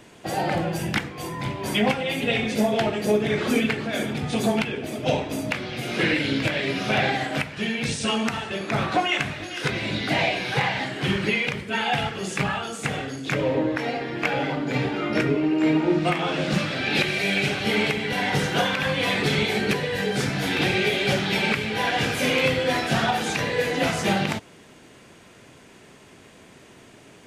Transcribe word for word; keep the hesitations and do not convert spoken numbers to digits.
Ni har en egen grej vi ska hålla ordning på, det är skyll dig själv. Så kommer du. Och skyll dig själv, du som hade chans. Kom igen! Skyll dig själv, du lyfter över svansen. Kroppen rovar. Lev livet varje minut. Lev livet till det tar slut. Jag ska